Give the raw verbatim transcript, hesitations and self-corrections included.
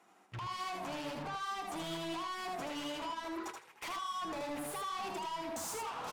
Everybody, everyone, come inside and check.